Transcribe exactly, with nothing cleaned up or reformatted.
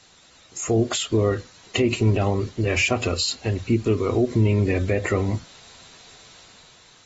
folks were taking down their shutters and people were opening their bedroom